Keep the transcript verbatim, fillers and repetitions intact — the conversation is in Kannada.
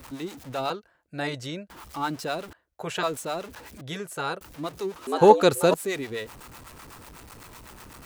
ಲಿ, ದಾಲ್, ನೈಜೀನ್, ಆಂಚಾರ್, ಖುಶಾಲ್ ಸಾರ್, ಗಿಲ್ ಸಾರ್ ಮತ್ತು ಹೋಕರ್ಸರ್ ಸೇರಿವೆ.